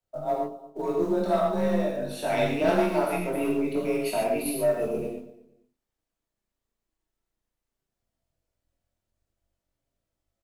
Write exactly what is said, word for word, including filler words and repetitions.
आप उर्दू में तो आपने शायरियाँ भी काफी पढ़ी होगी, तो एक शायरी सुना दो मुझे।